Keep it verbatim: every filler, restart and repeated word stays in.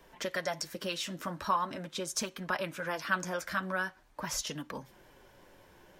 Trick identification from palm images taken by infrared handheld camera, questionable.